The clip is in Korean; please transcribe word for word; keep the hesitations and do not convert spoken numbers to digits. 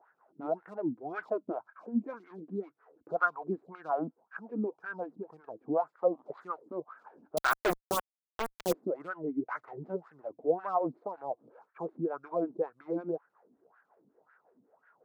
원표는 무엇일까? 한 줄 읽기에 받아보겠습니다. 한 줄로 표현하시면 됩니다. 좋았어, 고생했어, 이런 얘기 다 괜찮습니다. 고마웠어, 뭐 좋습니다. 누가 이제 미안해,